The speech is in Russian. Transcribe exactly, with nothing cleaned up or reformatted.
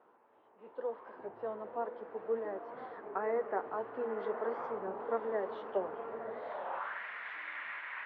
Ветровка хотела на парке погулять, а это, а ты уже просила отправлять что?